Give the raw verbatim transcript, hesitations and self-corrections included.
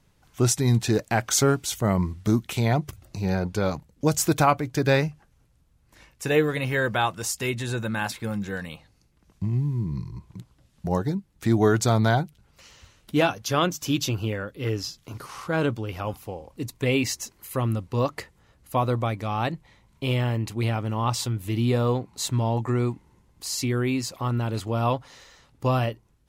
listening to excerpts from boot camp. And uh, what's the topic today? Today we're going to hear about the stages of the masculine journey. Mm. Morgan, a few words on that? Yeah, John's teaching here is incredibly helpful. It's based from the book, Father by God, and we have an awesome video small group series on that as well. But